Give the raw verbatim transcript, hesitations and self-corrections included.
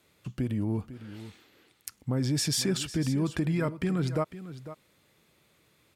superior. Mas esse ser superior teria apenas dado